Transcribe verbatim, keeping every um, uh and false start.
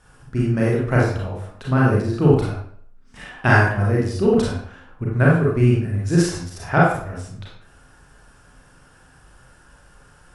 been made a present of to my lady's daughter, and my lady's daughter would never have been in existence to have the present.